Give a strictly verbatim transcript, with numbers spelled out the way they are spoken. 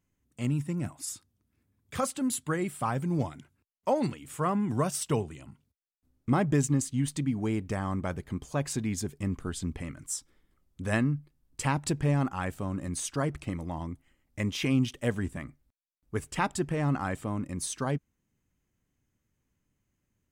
anything else. Custom Spray five in one, only from Rust-Oleum. My business used to be weighed down by the complexities of in-person payments. Then, Tap to Pay on iPhone and Stripe came along and changed everything. With Tap to Pay on iPhone and Stripe,